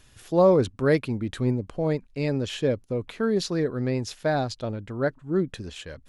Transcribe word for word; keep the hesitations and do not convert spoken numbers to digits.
Flow is breaking between the point and the ship, though curiously it remains fast on a direct route to the ship.